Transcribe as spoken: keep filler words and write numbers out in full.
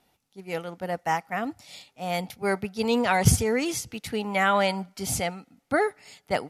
give you a little bit of background. And we're beginning our series between now and December that